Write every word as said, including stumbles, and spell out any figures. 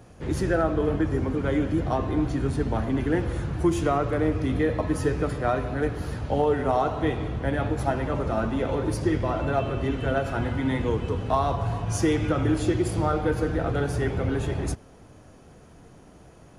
इसी तरह आप लोगों पे दिमाग लगाई होती है। आप इन चीज़ों से बाहर निकलें, खुश रहा करें, ठीक है, अपनी सेहत का ख्याल करें। और रात में मैंने आपको खाने का बता दिया, और इसके बाद अगर आपका दिल कर रहा है खाने पीने का तो आप सेब का मिल्क शेक इस्तेमाल कर सकते हैं। अगर सेब का मिल्क शेक